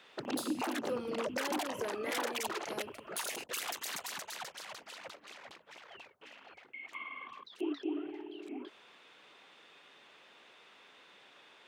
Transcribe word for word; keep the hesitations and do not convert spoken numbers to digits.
Tomoni tatu za nane ni tatu.